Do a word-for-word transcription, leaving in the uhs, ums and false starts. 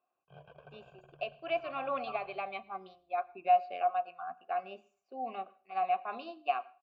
Sì, sì, sì. Eppure sono l'unica della mia famiglia a cui piace la matematica. Nessuno nella mia famiglia